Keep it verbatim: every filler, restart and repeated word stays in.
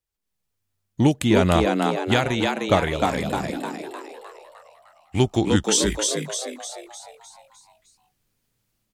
Lukijana, Lukijana Jari, Jari Karjalainen. Luku yksi.